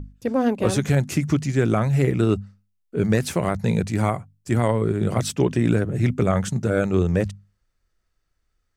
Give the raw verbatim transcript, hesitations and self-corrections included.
Det må han gerne. Og så kan han kigge på de der langhalede øh, matchforretninger, de har. De har jo en ret stor del af hele balancen, der er noget match.